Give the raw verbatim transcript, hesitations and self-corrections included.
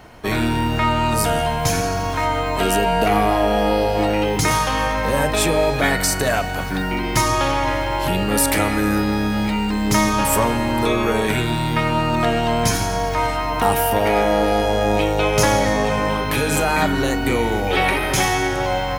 There's a dog at your back step. He must come in from the rain. I fall 'cause I've let go.